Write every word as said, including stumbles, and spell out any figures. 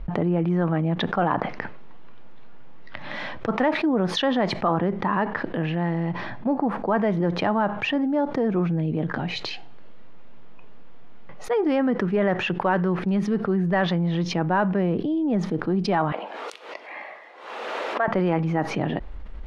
materializowania czekoladek. Potrafił rozszerzać pory tak, że mógł wkładać do ciała przedmioty różnej wielkości. Znajdujemy tu wiele przykładów niezwykłych zdarzeń życia baby i niezwykłych działań. Materializacja rzeczy.